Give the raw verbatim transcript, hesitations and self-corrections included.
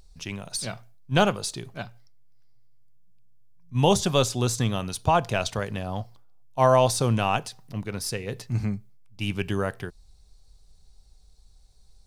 judging us. Yeah. None of us do. Yeah. Most of us listening on this podcast right now are also not, I'm going to say it, mm-hmm. diva directors.